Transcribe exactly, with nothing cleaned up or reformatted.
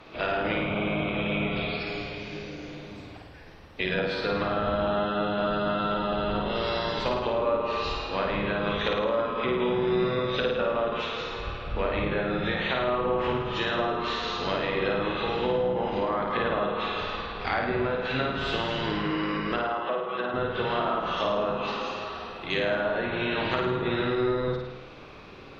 آمين. إذا السماء فطرت وإذا الكواكب انتثرت وإذا البحار فجرت وإذا القبور بعثرت علمت نفس ما قدمت وأخرت. يا أيها الإنسان